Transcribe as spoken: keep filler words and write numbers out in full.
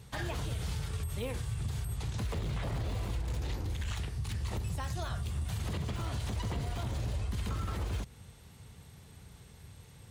There. Satchel out.